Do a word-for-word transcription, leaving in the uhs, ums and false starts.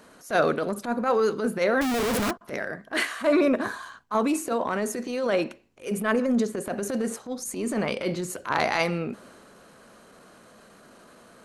So let's talk about what was there and what was not there. I mean, I'll be so honest with you, like it's not even just this episode, this whole season. I, I just I, I'm